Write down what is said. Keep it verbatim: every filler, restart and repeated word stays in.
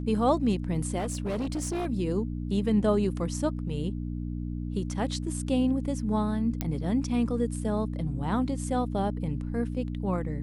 Behold me, princess, ready to serve you, even though you forsook me." He touched the skein with his wand, and it untangled itself and wound itself up in perfect order.